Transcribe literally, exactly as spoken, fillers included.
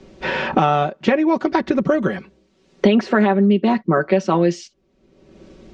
Uh, Jenny, welcome back to the program. Thanks for having me back, Marcus. Always